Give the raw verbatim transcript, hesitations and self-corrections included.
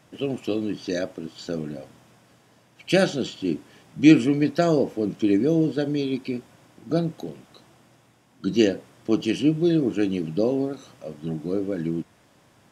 о том, что он из себя представлял. В частности, биржу металлов он перевел из Америки в Гонконг, где платежи были уже не в долларах, а в другой валюте.